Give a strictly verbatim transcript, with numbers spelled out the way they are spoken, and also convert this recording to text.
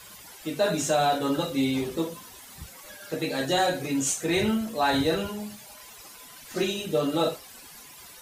kita bisa download di YouTube, ketik aja green screen lion free download.